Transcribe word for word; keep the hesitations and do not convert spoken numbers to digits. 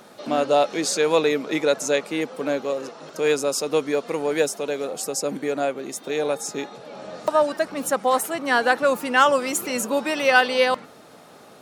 Mada više volim igrati za ekipu, nego to je da sam dobio prvo mjesto nego što sam bio najbolji strijelac. Ova utakmica posljednja, dakle u finalu vi ste izgubili, ali je